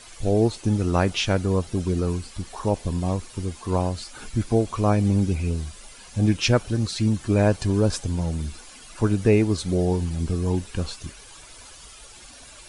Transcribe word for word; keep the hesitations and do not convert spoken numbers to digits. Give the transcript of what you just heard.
paused in the light shadow of the willows to crop a mouthful of grass before climbing the hill, and the chaplain seemed glad to rest a moment, for the day was warm and the road dusty.